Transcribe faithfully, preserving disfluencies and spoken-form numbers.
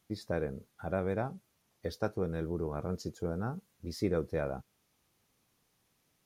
Listaren arabera, estatuen helburu garrantzitsuena bizirautea da.